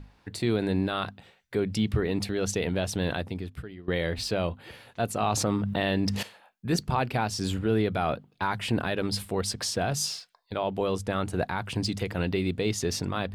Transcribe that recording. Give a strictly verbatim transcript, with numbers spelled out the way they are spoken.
or two and then not go deeper into real estate investment, I think is pretty rare. So that's awesome. And this podcast is really about action items for success. It all boils down to the actions you take on a daily basis, in my